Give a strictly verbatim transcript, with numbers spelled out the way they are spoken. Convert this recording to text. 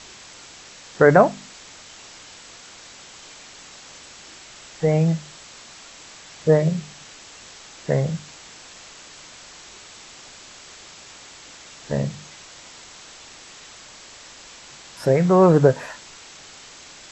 Perdão? Sim, sim, sim, sim. Sem dúvida.